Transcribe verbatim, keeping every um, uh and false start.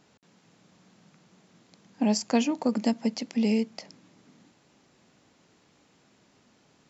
расскажу когда потеплеет